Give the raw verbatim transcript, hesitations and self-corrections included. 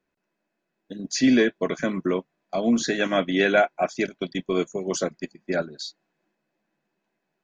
En Chile, por ejemplo, aún se llama biela a cierto tipo de fuegos artificiales.